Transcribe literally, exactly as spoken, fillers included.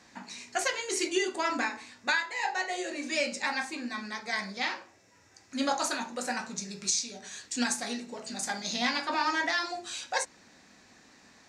Sasa mimi sijui kwamba baadaye baada hiyo revenge ana feel namna gani ya? Ni makosa makubwa sana kujilipishia. Tunastahili kuwa tunasameheana kama wanadamu. Basi